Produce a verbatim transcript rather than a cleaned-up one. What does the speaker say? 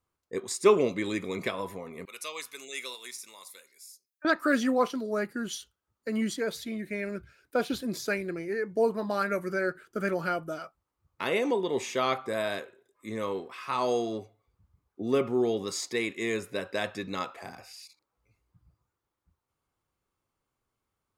It still won't be legal in California, but it's always been legal, at least in Las Vegas. Isn't that crazy? You're watching the Lakers and U C S C and U K. That's just insane to me. It blows my mind over there that they don't have that. I am a little shocked at, you know, how liberal the state is that that did not pass.